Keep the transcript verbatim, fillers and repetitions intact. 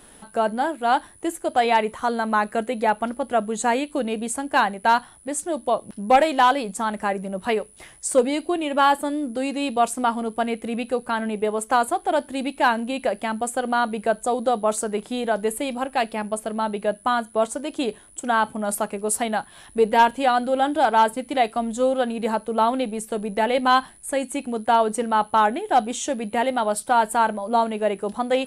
गर्न र त्यसको तयारी थाल्न माग गर्दै ज्ञापन पत्र बुझाइएको नेवी संघका नेता विष्णु बडैलाले जानकारी दिनुभयो। सोभियको निर्वाचन दुई दुई वर्षमा हुनुपर्ने त्रिविको कानुनी व्यवस्था छ, तर त्रिविका आंगिक क्याम्पसहरूमा विगत चौध वर्षदेखि र देशैभरका क्याम्पसहरूमा विगत पाँच वर्षदेखि चुनाव हुन सकेको छैन। विद्यार्थी आन्दोलन र राजनीतिलाई कमजोर र निरीह तुलाउने विश्वविद्यालयमा शैक्षिक मुद्दा ओझेलमा पार्ने र विश्वविद्यालयमा भ्रष्टाचारमा उलाउने गरेको भन्दै